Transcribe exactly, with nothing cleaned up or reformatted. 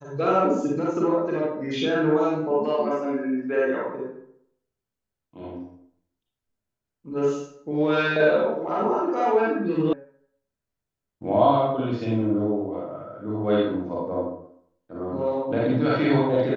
بحبها، بس في نفس الوقت ما- مش هي اللي هو الموضوع مثلا بالنسبة لي أو كده. اه. بس و... وأنواع بقى هوايات بتتغير. وكل سن له له هوايته المفضلة. تمام. اه. لكن بتبقى فيه هواية كده